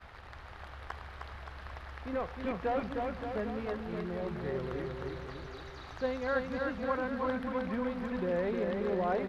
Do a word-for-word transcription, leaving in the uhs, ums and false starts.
You know, he does, does send me an email daily saying, Eric, this is what I'm going to be doing today in your life.